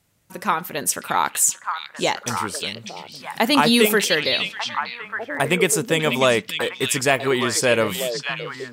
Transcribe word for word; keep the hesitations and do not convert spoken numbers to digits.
the confidence for Crocs yet. Interesting. I think I you think, for sure do. I think it's a thing of like, it's exactly what you just said of